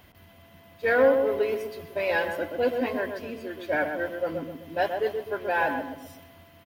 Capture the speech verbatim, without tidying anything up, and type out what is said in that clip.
Gerald released to fans a cliffhanger teaser chapter from "Method for Madness".